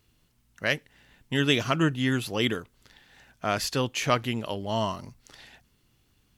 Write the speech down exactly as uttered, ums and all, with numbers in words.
right? Nearly one hundred years later, uh, still chugging along.